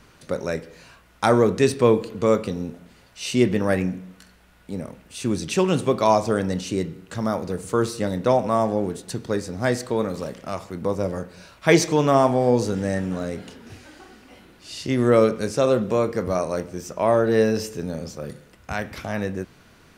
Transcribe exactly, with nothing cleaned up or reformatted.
But like, I wrote this book, book, and she had been writing, you know, she was a children's book author, and then she had come out with her first young adult novel, which took place in high school, and it was like, oh, we both have our high school novels, and then like, she wrote this other book about like this artist, and it was like, I kind of did.